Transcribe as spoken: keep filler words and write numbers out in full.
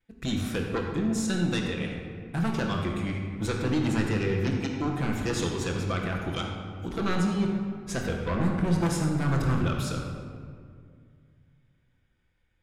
Puis faites pas une scène d'intérêt. Avec la banque Q, vous obtenez des intérêts élevés et aucun frais sur vos services bancaires courants. Autrement dit, ça fait pas mal plus de scènes dans votre enveloppe, ça.